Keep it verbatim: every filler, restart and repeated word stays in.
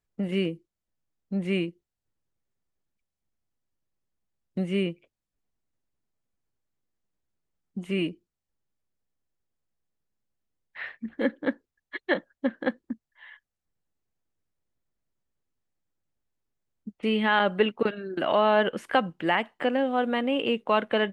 जी। जी। जी। जी। जी हाँ बिल्कुल। और उसका ब्लैक कलर, और मैंने एक और कलर